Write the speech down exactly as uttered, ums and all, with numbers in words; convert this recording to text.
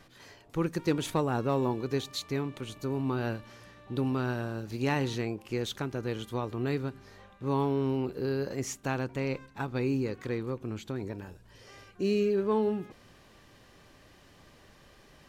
porque temos falado ao longo destes tempos de uma, de uma viagem que as cantadeiras do Val do Neiva vão uh, encetar até à Bahia, creio eu, que não estou enganada. E vão